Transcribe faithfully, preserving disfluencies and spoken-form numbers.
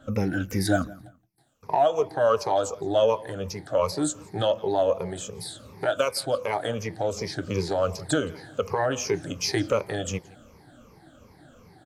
هذا الالتزام. I would prioritise lower energy prices, not lower emissions. That, that's what our energy policy should be designed to do. The priority should be cheaper energy.